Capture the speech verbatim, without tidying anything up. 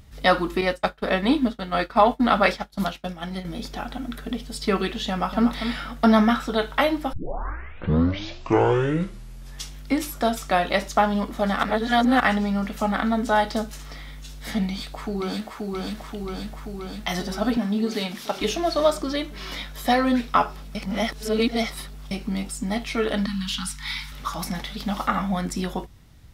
Ja gut, wir jetzt aktuell nicht, müssen wir neu kaufen, aber ich habe zum Beispiel Mandelmilch da, damit könnte ich das theoretisch ja machen. Ja, machen. Und dann machst du das einfach. Ist geil. Ist das geil. Erst zwei Minuten von der anderen Seite, eine Minute von der anderen Seite. Finde ich cool, cool, cool, cool. Also das habe ich noch nie gesehen. Habt ihr schon mal sowas gesehen? Farin Up. It mix natural and delicious. Du brauchst natürlich noch Ahornsirup.